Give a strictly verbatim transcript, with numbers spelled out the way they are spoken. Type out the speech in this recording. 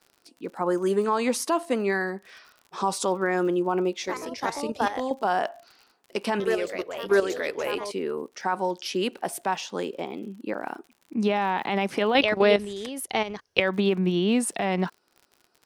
you're probably leaving all your stuff in your hostel room and you want to make sure you're trusting people, but it can be a great way, really great way to travel cheap, especially in Europe. Yeah, and I feel like Airbnbs with and Airbnbs and